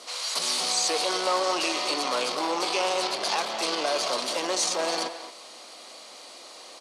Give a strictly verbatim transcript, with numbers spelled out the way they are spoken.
Sitting lonely in my room again, acting like I'm innocent.